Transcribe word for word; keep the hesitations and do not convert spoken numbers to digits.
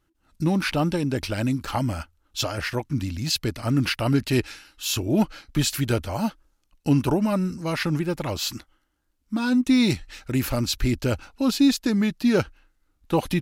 Nun stand er in der kleinen Kammer, sah erschrocken die Lisbeth an und stammelte: »So, bist wieder da?« Und Roman war schon wieder draußen. »Mandi«, rief Hans-Peter, »was ist denn mit dir?« Doch die